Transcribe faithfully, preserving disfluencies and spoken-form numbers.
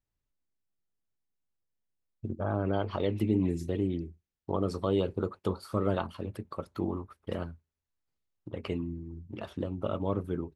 لا لا، الحاجات دي بالنسبة لي وأنا صغير كده كنت بتفرج على حاجات الكرتون وبتاع، لكن الأفلام بقى مارفل